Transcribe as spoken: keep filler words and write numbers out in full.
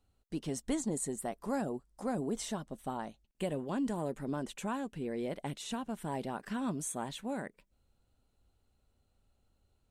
Because businesses that grow, grow with Shopify. Get a one dollar per month trial period at shopify.com slash work.